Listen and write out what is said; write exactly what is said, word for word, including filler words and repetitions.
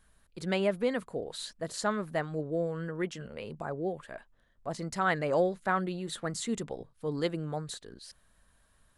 It may have been, of course, that some of them were worn originally by water, but in time they all found a use when suitable for living monsters.